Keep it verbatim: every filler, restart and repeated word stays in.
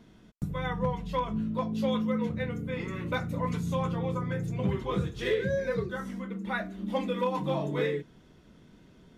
Firearm charge, got charged, went on anything. Back to on the sarge, I wasn't meant to know it was a J. They never grabbed me with the pipe, alhamdulillah, I got away.